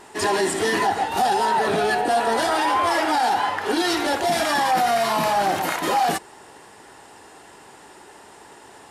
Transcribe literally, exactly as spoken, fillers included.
A la izquierda, adelante reventando, ¡dame la palma! ¡Lindo toro!